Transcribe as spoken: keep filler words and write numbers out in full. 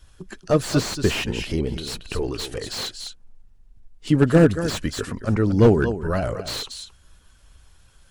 look of suspicion came into Spatola's face. He regarded the speaker from under lowered brows.